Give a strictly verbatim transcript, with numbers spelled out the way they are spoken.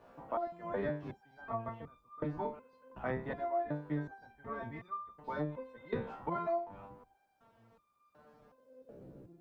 para que vayan y sigan la página de su Facebook. Ahí tiene varias piezas en fibra de vidrio que pueden conseguir. Bueno,